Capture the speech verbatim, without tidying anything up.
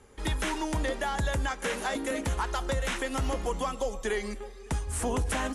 Full time